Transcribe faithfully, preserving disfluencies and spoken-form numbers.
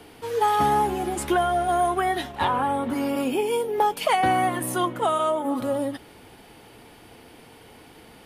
Light is glowing, I'll be in my castle golden.